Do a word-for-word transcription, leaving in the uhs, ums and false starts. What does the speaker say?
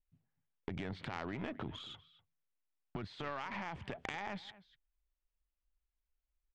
against Tyre Nichols. But, sir, I have to ask,